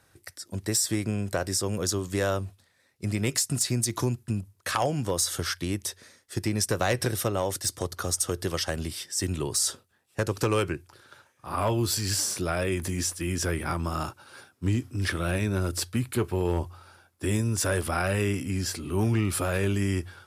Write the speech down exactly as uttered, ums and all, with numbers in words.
Und deswegen da ich sagen, also wer in die nächsten zehn Sekunden kaum was versteht, für den ist der weitere Verlauf des Podcasts heute wahrscheinlich sinnlos. Herr Doktor Leubel. Aus ist Leid, ist dieser Jammer, mitten Schreiner Zbickerbo, denn sei Weih ist Lungelfeili,